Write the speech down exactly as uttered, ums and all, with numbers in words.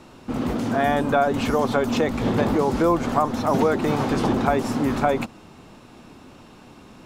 And uh, you should also check that your bilge pumps are working just in case you take